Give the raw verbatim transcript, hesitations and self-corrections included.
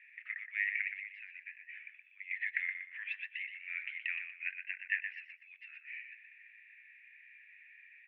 across the deep, murky, dark depths of the water.